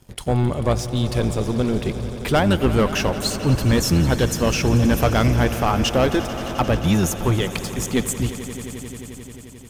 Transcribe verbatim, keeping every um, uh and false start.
was die Tänzer so benötigen. Kleinere Workshops und Messen hat er zwar schon in der Vergangenheit veranstaltet, aber dieses Projekt ist jetzt nicht